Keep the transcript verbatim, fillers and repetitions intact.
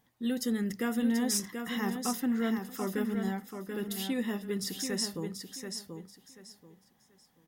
Lieutenant governors Lieutenant governors have often run have for, often governor, run for governor, but few have been successful. Few have been successful.